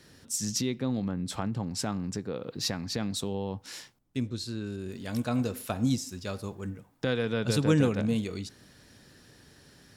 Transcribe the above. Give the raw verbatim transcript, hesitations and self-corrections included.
直接跟我们传统上这个想象说，并不是阳刚的反义词叫做温柔，对对对对，而是温柔里面有一些